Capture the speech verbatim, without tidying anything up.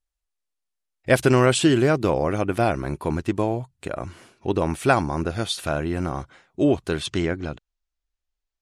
Efter några kyliga dagar hade värmen kommit tillbaka och de flammande höstfärgerna återspeglade